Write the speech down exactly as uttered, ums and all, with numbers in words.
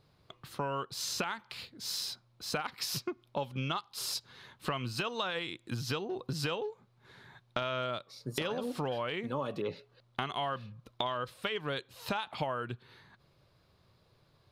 for sacks sacks of nuts from Zille Zil Zil uh Ilfroy. No idea. And our our favorite Fat Hard